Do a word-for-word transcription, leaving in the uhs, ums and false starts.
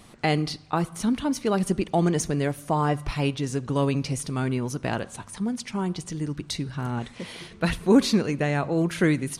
And I sometimes feel like it's a bit ominous when there are five pages of glowing testimonials about it. It's like someone's trying just a little bit too hard. But fortunately, they are all true this